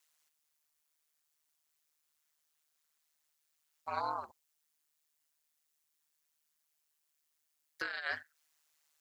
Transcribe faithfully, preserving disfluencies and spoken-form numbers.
哦。对。